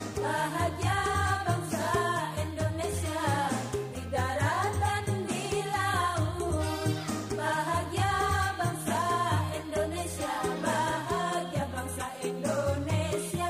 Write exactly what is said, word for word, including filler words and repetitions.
Bahagia bangsa Indonesia di daratan di laut. Bahagia bangsa Indonesia, bahagia bangsa Indonesia.